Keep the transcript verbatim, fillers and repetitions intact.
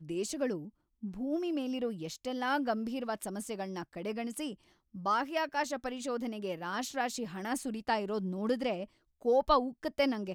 ದೇಶಗಳು ಭೂಮಿ ಮೇಲಿರೋ ಎಷ್ಟೆಲ್ಲ ಗಂಭೀರ್ವಾದ್ ಸಮಸ್ಯೆಗಳ್ನ ಕಡೆಗಣ್ಸಿ ಬಾಹ್ಯಾಕಾಶ ಪರಿಶೋಧನೆಗೆ ರಾಶ್ರಾಶಿ ಹಣ ಸುರಿತಾ ಇರೋದ್ ನೋಡುದ್ರೆ ಕೋಪ ಉಕ್ಕುತ್ತೆ ನಂಗೆ.